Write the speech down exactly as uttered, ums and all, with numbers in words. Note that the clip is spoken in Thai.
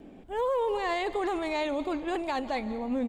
แล้วทำไงกูทำยังไงหรือว่ากูเลื่อนงานแต่งอยู่วะมึง